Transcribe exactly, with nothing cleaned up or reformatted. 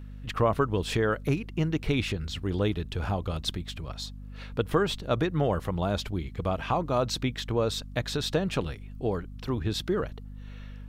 Crawford will share eight indications related to how God speaks to us. But first, a bit more from last week about how God speaks to us existentially, or through His Spirit.